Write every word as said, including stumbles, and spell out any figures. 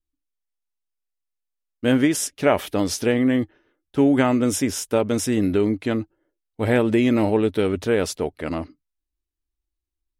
Med en viss kraftansträngning tog han den sista bensindunken och hällde innehållet över trästockarna.